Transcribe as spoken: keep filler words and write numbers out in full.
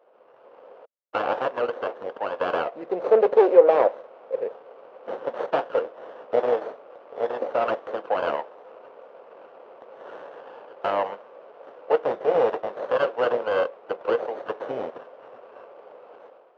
I, I had noticed that when you pointed that out. You can syndicate your mouse. Exactly. It is, it is Sonic two point oh. Um, what they did, instead of letting the, the bristles fatigue,